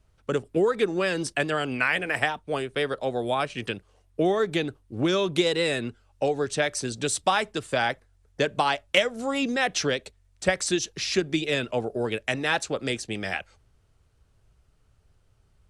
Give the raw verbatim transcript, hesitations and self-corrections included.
But if Oregon wins and they're a nine and a half point favorite over Washington, Oregon will get in over Texas, despite the fact that by every metric, Texas should be in over Oregon. And that's what makes me mad.